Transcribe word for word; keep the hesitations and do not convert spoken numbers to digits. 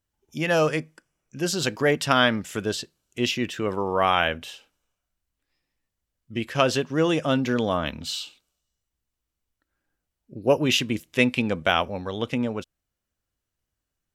You know, it, this is a great time for this issue to have arrived because it really underlines what we should be thinking about when we're looking at what's